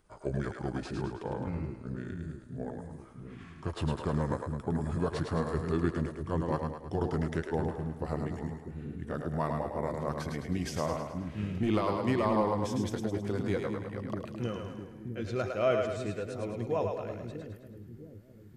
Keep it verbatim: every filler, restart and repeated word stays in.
omia provisioitaan. Mm. Niin katson, että on hyväksi, että yritän kantaa korteni kekoon vähän niin kuin ikään kuin maailmaa parantaakseni niissä, mm. niillä, niillä aloilla, mistä kuvittelen tietäväni jotain. No. Eli se lähtee aidosti siitä, että sä haluat niinku auttaa ihmisiä.